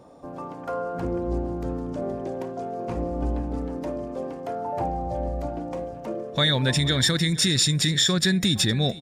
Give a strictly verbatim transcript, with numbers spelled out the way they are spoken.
欢迎我们的听众收听《戒心经说真谛》节目，